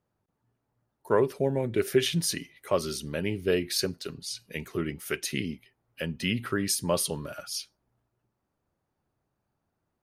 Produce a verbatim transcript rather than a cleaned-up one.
Growth hormone deficiency causes many vague symptoms, including fatigue and decreased muscle mass.